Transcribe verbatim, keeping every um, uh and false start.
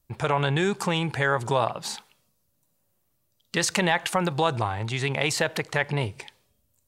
and put on a new clean pair of gloves. Disconnect from the blood lines using aseptic technique.